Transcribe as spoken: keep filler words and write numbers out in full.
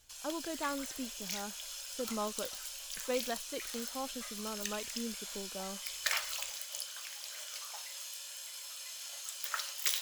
"I will go down and speak to her," said Margaret, afraid lest Vixen's harshness of manner might wound the poor girl.